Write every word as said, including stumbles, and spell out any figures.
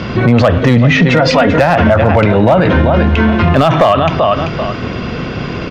And he was like, dude, you should dress like that and everybody will love it. And I thought, and I thought, I thought,